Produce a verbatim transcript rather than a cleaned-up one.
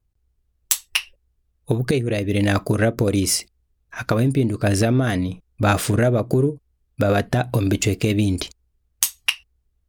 Obukaihurabire nakurra polisi hakaba impinduka z'amaani bafurra abakuru babata omu bicweka ebindi.